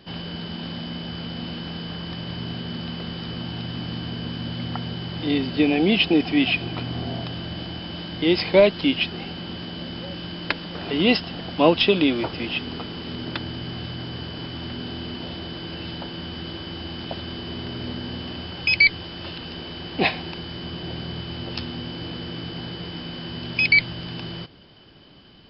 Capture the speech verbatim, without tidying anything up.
Есть динамичный твичинг, есть хаотичный, а есть молчаливый твичинг.